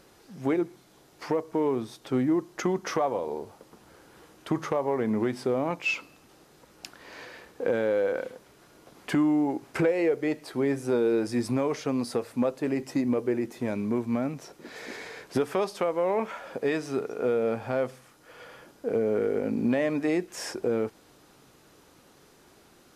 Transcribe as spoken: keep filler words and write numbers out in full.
will propose to you to travel, to travel in research, uh, to play a bit with uh, these notions of motility, mobility, and movement. The first travel is, uh, have uh, named it uh,